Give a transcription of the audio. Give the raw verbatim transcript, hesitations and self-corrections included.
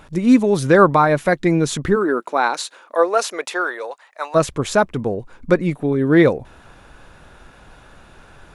The evils thereby affecting the superior class are less material and less perceptible, but equally real.